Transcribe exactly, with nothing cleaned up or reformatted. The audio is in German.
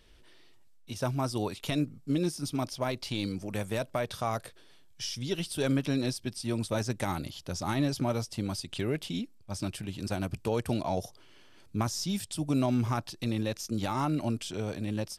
Ich sag mal so, ich kenne mindestens mal zwei Themen, wo der Wertbeitrag schwierig zu ermitteln ist, beziehungsweise gar nicht. Das eine ist mal das Thema Security, was natürlich in seiner Bedeutung auch massiv zugenommen hat in den letzten Jahren und äh, in den letzten